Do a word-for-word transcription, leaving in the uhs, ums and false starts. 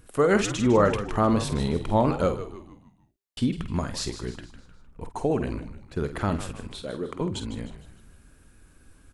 First you are to promise me upon oath, keep my secret, according to the confidence I repose in you.